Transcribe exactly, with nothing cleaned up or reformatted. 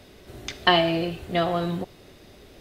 I know I'm